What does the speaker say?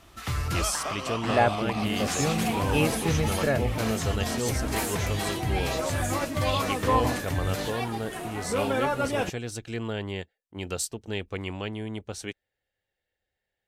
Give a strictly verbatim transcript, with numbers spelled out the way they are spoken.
La publicación es semestral. Заносился приглушенный голос. И громко, монотонно и заунывно звучали заклинания, недоступные пониманию непосвященных.